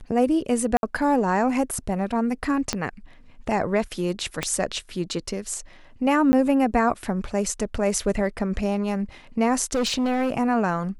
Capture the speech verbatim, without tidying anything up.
Lady Isabel Carlyle had spent it on the continent, that refuge for such fugitives, now moving about from place to place with her companion, now stationary and alone,